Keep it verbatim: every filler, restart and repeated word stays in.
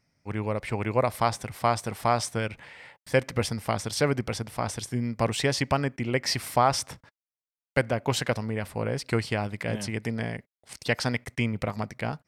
γρήγορα, πιο γρήγορα, faster, faster, faster, thirty percent faster, seventy percent faster. Στην παρουσίαση είπανε τη λέξη fast πεντακόσια εκατομμύρια φορές και όχι άδικα, έτσι, yeah. γιατί είναι, φτιάξανε κτίνη πραγματικά.